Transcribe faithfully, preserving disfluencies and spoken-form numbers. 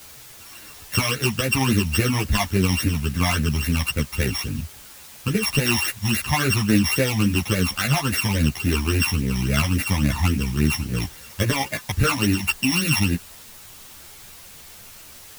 So that's always a general population of the driver. There's an expectation. In this case, these cars are being stolen because I haven't shown a Kia recently. I haven't shown a Honda recently. Although apparently it's easy